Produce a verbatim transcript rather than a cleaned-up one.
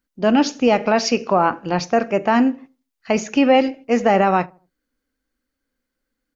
Donostia Klasikoa lasterketan Jaizkibel ez da erabakigarri.